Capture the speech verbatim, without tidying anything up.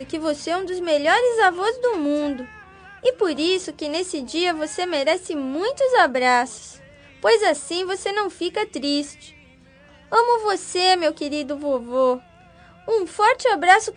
que você é um dos melhores avós do mundo. E por isso que nesse dia você merece muitos abraços, pois assim você não fica triste. Amo você, meu querido vovô. Um forte abraço